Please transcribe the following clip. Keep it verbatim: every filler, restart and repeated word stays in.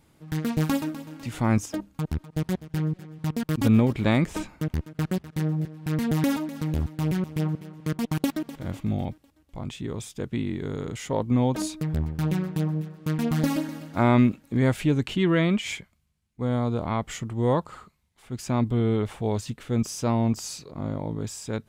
defines the node length. I have more punchy or steppy uh, short nodes. Um, we have here the key range where the A R P should work. For example, for sequence sounds, I always set